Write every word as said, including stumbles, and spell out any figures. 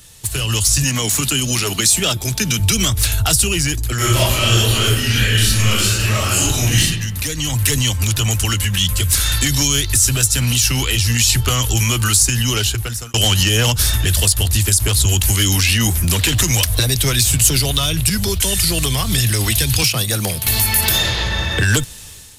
Faire leur cinéma au fauteuil rouge à Bressuire à compter de demain. À Cerisay, le partenaire de la ville et le cinéma reconduit, c'est du gagnant-gagnant, notamment pour le public. Hugo et Sébastien Michaud et Julie Chipin au meuble Célio à la Chapelle Saint-Laurent hier. Les trois sportifs espèrent se retrouver au J O dans quelques mois. La météo à l'issue de ce journal, du beau temps toujours demain, mais le week-end prochain également. Le